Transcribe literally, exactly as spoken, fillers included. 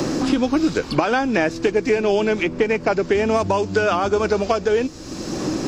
මොකටද බලන්න ඇස් දෙක තියෙන ඕන එක්කෙනෙක් අද පේනවා බෞද්ධ ආගමට මොකද්ද වෙන්නේ